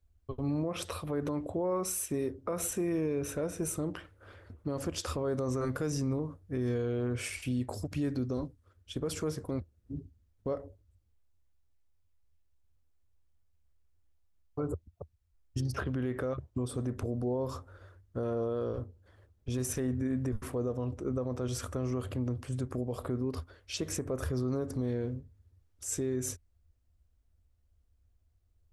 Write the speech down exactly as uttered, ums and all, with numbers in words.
Moi, je travaille dans quoi? C'est assez, c'est assez simple. Mais en fait, je travaille dans un casino et euh, je suis croupier dedans. Je sais pas si tu vois, c'est quoi un croupier. Ouais. Ouais. Je distribue les cartes, je reçois des pourboires. Euh, J'essaye des, des fois d'avant- d'avantager certains joueurs qui me donnent plus de pourboires que d'autres. Je sais que c'est pas très honnête, mais euh, c'est, c'est-